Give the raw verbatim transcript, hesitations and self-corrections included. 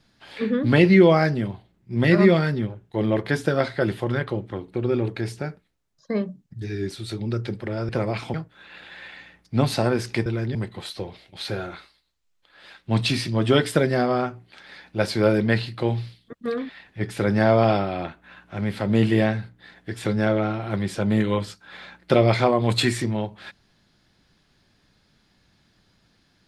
Ujú. Medio año, medio Ah, año con la Orquesta de Baja California como productor de la orquesta sí. de su segunda temporada de trabajo. No sabes qué del año me costó, o sea, muchísimo. Yo extrañaba la Ciudad de México, Ujú. extrañaba a, a mi familia, extrañaba a mis amigos, trabajaba muchísimo.